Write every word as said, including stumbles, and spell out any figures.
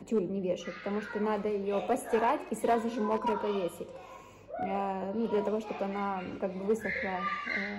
тюль не вешать, потому что надо ее постирать и сразу же мокрой повесить, ну, для того, чтобы она как бы высохла